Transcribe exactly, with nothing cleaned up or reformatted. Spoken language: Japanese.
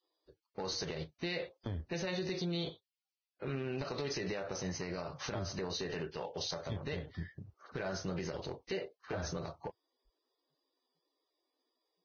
オーストリア行って、うん、で、最終的に、うん、なんかドイツで出会った先生がフランスで教えてるとおっしゃったので、フランスのビザを取って、フランスの学校